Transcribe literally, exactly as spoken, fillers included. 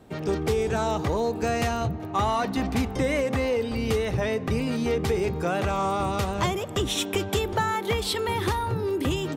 तो तेरा हो गया आज भी तेरे लिए है दिल ये बेकरार। अरे इश्क की बारिश में हम